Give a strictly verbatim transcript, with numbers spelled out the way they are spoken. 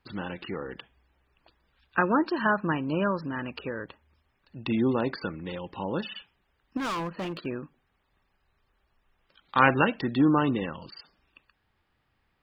manicured. I want to have my nails manicured. Do you like some nail polish? No, thank you. I'd like to do my nails.